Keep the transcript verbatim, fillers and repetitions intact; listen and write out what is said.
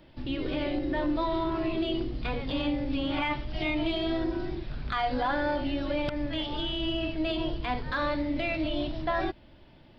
You in the morning and in the afternoon. I love you in the evening and underneath the